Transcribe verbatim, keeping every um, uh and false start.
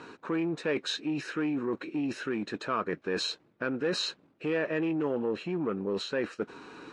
queen takes e three, rook e three to target this, and this. Here any normal human will save the